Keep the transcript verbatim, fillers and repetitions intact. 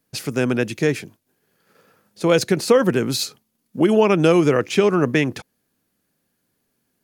for them in education. So as conservatives, we want to know that our children are being taught